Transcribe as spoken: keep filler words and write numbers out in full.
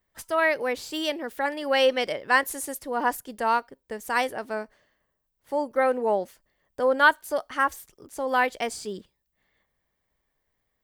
story where she, in her friendly way, made advances to a husky dog the size of a full-grown wolf, though not so half so large as she.